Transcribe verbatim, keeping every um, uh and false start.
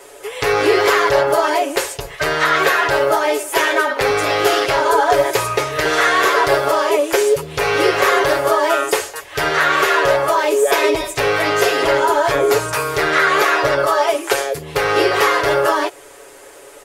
You have a voice, I have a voice, and I want to hear yours. I have a voice, you have a voice, I have a voice, and it's different to yours. I have a voice, you have a voice.